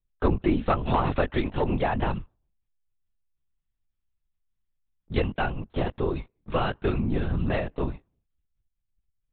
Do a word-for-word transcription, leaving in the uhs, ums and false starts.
Công ty Văn hóa và Truyền thông Dạ Nam dành tặng cha tôi và tưởng nhớ mẹ tôi.